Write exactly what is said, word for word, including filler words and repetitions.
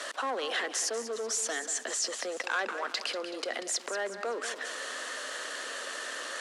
Polly had so little sense as to think I'd want to kill Nita and Sprague both.